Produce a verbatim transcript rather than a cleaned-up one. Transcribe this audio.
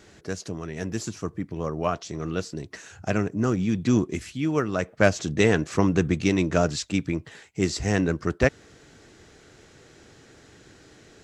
testimony, and this is for people who are watching or listening. I don't know, you do. If you were like Pastor Dan, from the beginning, God is keeping his hand and protect.